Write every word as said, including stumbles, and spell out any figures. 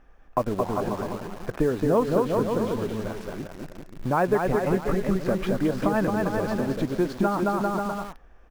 Otherwise, if there is no such source of necessity, neither can any preconception be a sign of necessity which exists not.